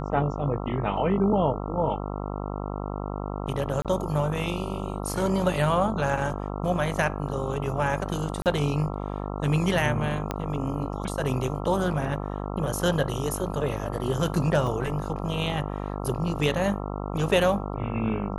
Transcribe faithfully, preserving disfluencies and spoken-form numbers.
Sao sao mà chịu nổi, đúng không? Đúng không? Thì đợt đó tôi cũng nói với Sơn như vậy đó, là mua máy giặt rồi điều hòa các thứ cho gia đình. Rồi mình đi làm mà, thì mình hỗ trợ gia đình thì cũng tốt hơn mà. Nhưng mà Sơn đợt đấy, Sơn có vẻ đợt đấy hơi cứng đầu nên không nghe, giống như Việt á. Nhớ Việt không? Ừ.